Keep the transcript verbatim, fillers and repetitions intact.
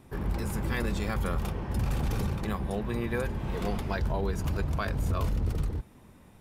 is the kind that you have to, you know, hold when you do it. It won't like always click by itself.